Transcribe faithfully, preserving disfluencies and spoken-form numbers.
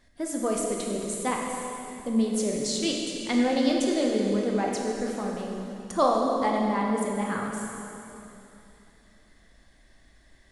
His voice betrayed his sex. The maidservant shrieked, and running into the room where the rites were performing, told that a man was in the house.